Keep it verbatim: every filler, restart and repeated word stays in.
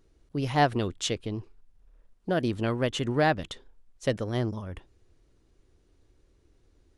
"We have no chicken, not even a wretched rabbit," said the landlord.